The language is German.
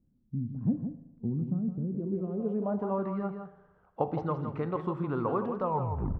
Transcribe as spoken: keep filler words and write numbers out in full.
Was? Ohne Scheiß? Ja, die haben mich schon angeschrieben, manche Leute hier. Ob ich noch, ich kenne doch so viele Leute da.